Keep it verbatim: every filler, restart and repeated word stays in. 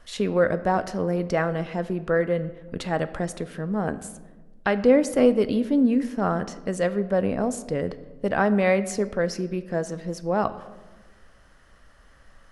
She were about to lay down a heavy burden which had oppressed her for months. I dare say that even you thought, as everybody else did, that I married Sir Percy because of his wealth.